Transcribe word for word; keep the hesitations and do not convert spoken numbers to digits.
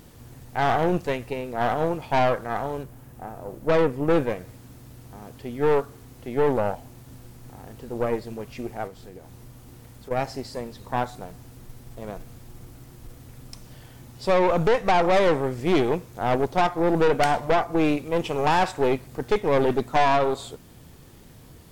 our own thinking, our own heart, and our own uh, way of living uh, to your to your law uh, and to the ways in which you would have us to go. So we ask these things in Christ's name. Amen. So a bit by way of review, uh, we'll talk a little bit about what we mentioned last week, particularly because